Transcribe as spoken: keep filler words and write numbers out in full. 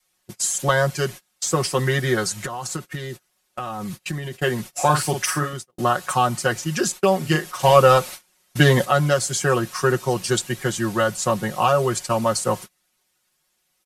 It's slanted. Social media is gossipy, um, communicating partial truths that lack context. You just don't get caught up being unnecessarily critical just because you read something. I always tell myself